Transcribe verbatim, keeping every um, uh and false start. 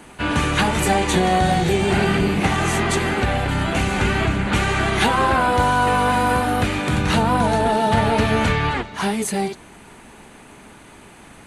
在这里，还在。